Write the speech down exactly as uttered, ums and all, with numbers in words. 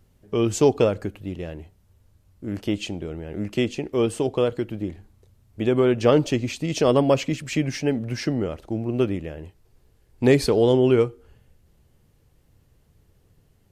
Ölse o kadar kötü değil yani. Ülke için diyorum yani. Ülke için ölse o kadar kötü değil. Bir de böyle can çekiştiği için adam başka hiçbir şey düşüne, düşünmüyor artık. Umurunda değil yani. Neyse olan oluyor.